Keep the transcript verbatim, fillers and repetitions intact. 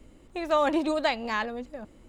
อีกสองอาทิตย์ดูแต่งงานแล้วไม่ใช่เหรอ